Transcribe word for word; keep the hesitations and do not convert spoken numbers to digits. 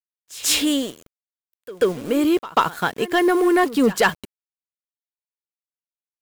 چھی! تم میرے پاخانے کا نمونہ کیوں چاہتے